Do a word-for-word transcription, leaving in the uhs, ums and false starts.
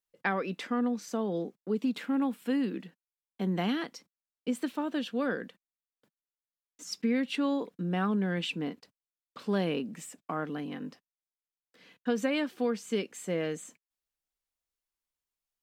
our eternal soul with eternal food, and that is the Father's Word. Spiritual malnourishment plagues our land. Hosea four six says,